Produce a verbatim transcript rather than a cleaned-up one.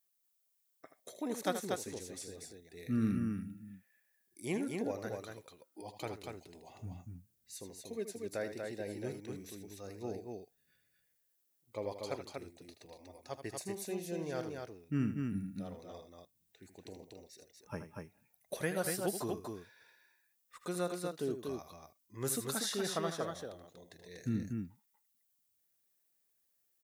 ここにふたつの水準がすでにあって、うん、犬とは何かが分かるということは、うん、その個別具体的な犬という存在をが分かるということはまた別の水準にあるんだろうなということを思うんですよ。はいはい、これがすごく複雑だというか難しい話だなと思ってて、うんうん、